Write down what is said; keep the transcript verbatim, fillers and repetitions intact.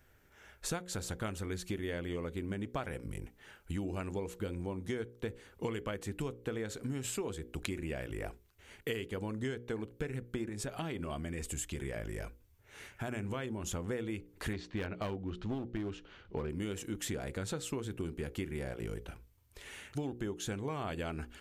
Saksassa kansalliskirjailijoillakin meni paremmin. Johann Wolfgang von Goethe oli paitsi tuottelias myös suosittu kirjailija. Eikä von Goethe ollut perhepiirinsä ainoa menestyskirjailija. Hänen vaimonsa veli Christian August Vulpius oli myös yksi aikansa suosituimpia kirjailijoita. Vulpiuksen laajan,